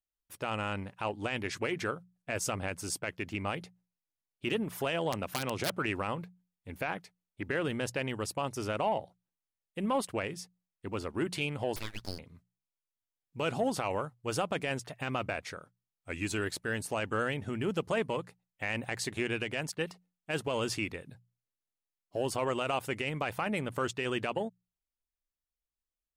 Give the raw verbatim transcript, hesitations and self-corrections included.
on an outlandish wager, as some had suspected he might. He didn't flail on the Final Jeopardy round. In fact, he barely missed any responses at all. In most ways, it was a routine Holzhauer game. But Holzhauer was up against Emma Boettcher, a user experience librarian who knew the playbook and executed against it as well as he did. Holzhauer led off the game by finding the first daily double